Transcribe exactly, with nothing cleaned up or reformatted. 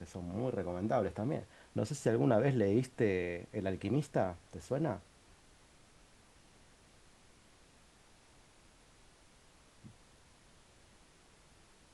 que son muy recomendables también. No sé si alguna vez leíste El Alquimista, ¿te suena?